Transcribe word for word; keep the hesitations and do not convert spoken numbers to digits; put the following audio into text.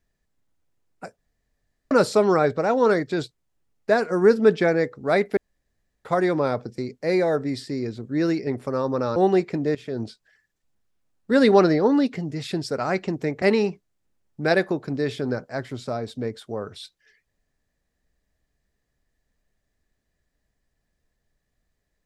I want to summarize, but I want to just, that arrhythmogenic right cardiomyopathy, A R V C, is a really in phenomenon. Only conditions, really one of the only conditions that I can think, any medical condition that exercise makes worse.